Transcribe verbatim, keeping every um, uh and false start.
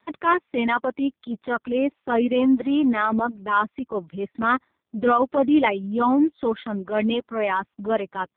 का सेनापति कीचकले सैरेन्द्री नामक दासीको भेषमा द्रौपदीलाई यौन शोषण गर्ने प्रयास गरेका